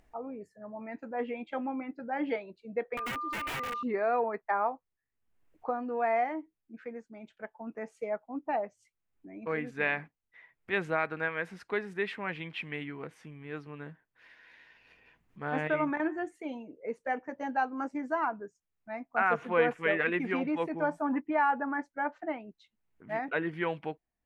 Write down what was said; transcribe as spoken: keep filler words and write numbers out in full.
falo isso, né? O momento da gente é o momento da gente, independente de religião e tal, quando é, infelizmente, para acontecer, acontece, né? Pois é, pesado, né? Mas essas coisas deixam a gente meio assim mesmo, né? Mas, Mas pelo menos assim, espero que você tenha dado umas risadas, né? Com ah, essa foi, foi, aliviou um pouco. Que vire situação de piada mais pra frente, né? Aliviou um pouco